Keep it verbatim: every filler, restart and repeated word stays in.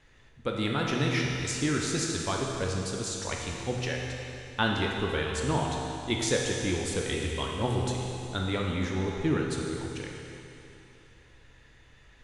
But the imagination is here assisted by the presence of a striking object, and yet prevails not, except it be also aided by novelty and the unusual appearance of the object.